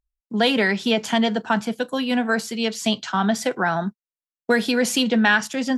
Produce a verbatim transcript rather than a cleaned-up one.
Later, he attended the Pontifical University of Saint Thomas at Rome, where he received a master's in